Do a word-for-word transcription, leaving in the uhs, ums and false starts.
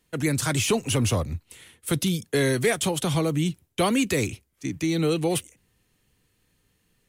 Det bliver en tradition som sådan. Fordi øh, hver torsdag holder vi Dummy Day. Det, det er noget, vores